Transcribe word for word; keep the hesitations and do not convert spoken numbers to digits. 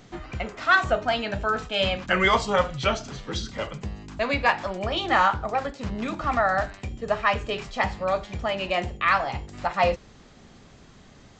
and Casa playing in the first game. And we also have Justice versus Kevin. Then we've got Elena, a relative newcomer to the high-stakes chess world. She's playing against Alex, the highest